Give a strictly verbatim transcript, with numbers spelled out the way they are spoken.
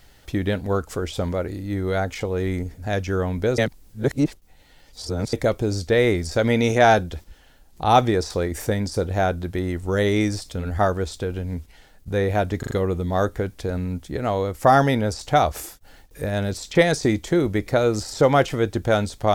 You didn't work for somebody. You actually had your own business. Pick up his days. I mean, he had obviously things that had to be raised and harvested, and they had to go to the market. And, you know, farming is tough. And it's chancy, too, because so much of it depends upon